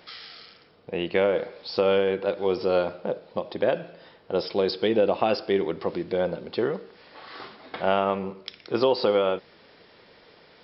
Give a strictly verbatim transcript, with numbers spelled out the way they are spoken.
There you go. So that was uh, not too bad. At a slow speed, at a high speed it would probably burn that material. Um, there's also a